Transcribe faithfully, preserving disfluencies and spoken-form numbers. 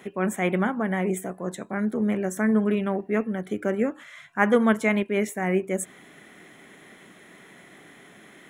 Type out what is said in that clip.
પણ સાઈડમાં બનાવી શકો છો, પરંતુ મેં લસણ ડુંગળીનો ઉપયોગ નથી કર્યો। આદુ મરચાંની પેસ્ટ આ રીતે